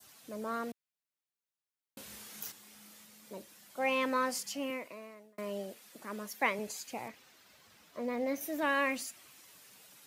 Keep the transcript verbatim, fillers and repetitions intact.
my mom, my grandma's chair, and my grandma's friend's chair. And then this is our